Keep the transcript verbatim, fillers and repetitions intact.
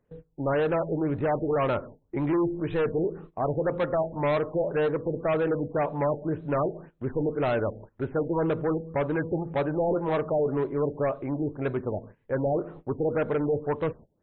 നയന എന്നീ വിദ്യാർത്ഥികളാണ് ഇംഗ്ലീഷ് വിഷയത്തിൽ അർഹതപ്പെട്ട മാർക്ക് രേഖപ്പെടുത്താതെ ലഭിച്ച മാർക്ക് ലിസ്റ്റിനാൽ വിഷമത്തിലായത്. റിസൾട്ട് വന്നപ്പോൾ പതിനെട്ടും പതിനാലും മാർക്കായിരുന്നു ഇവർക്ക് ഇംഗ്ലീഷിൽ ലഭിച്ചത്. എന്നാൽ ഉത്തരപേപ്പറിന്റെ ഫോട്ടോ